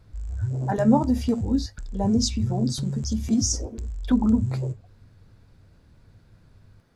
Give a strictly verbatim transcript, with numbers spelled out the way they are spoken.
À la mort de Firouz, l'année suivante, son petit-fils, Tughluq.